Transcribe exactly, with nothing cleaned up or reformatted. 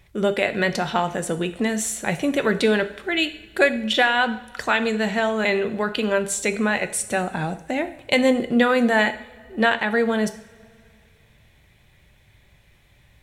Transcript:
look at mental health as a weakness. I think that we're doing a pretty good job climbing the hill and working on stigma. It's still out there. And then knowing that not everyone is